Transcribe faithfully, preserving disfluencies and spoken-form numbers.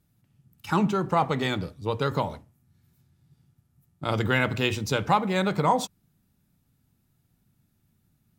Counter-propaganda is what they're calling. Uh, the grant application said propaganda can also